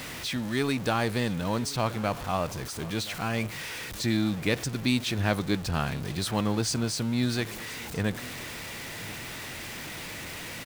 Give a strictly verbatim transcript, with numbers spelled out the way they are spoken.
to really dive in. No one's talking about politics. They're just trying to get to the beach and have a good time. They just want to listen to some music in a